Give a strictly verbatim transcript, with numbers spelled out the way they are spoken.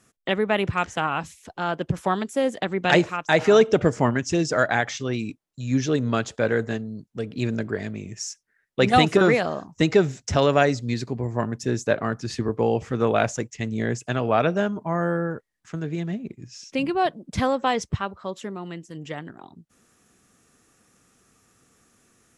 everybody pops off. Uh, the performances, everybody I, pops I off. I feel like the performances are actually usually much better than like even the Grammys. Like no, think of real. think of televised musical performances that aren't the Super Bowl for the last like ten years. And a lot of them are from the V M As. Think about televised pop culture moments in general.